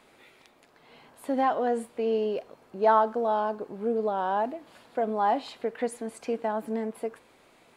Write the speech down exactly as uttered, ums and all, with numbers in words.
So that was the Yog Log Roulade from Lush for Christmas two thousand six.